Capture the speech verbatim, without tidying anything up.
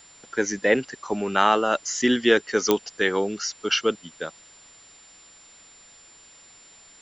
presidenta communala Silvia Casutt-Derungs perschuadida.